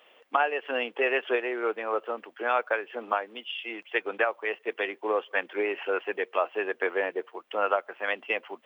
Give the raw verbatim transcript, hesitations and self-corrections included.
mai ales în interesul elevilor din învățământul primar, care sunt mai mici și se gândeau că este periculos pentru ei să se deplaseze pe vreme de furtună dacă se menține furtună.